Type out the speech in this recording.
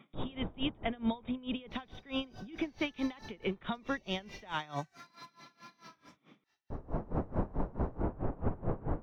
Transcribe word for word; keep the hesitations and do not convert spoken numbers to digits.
heated seats, and a multimedia touchscreen, you can stay connected in comfort and style.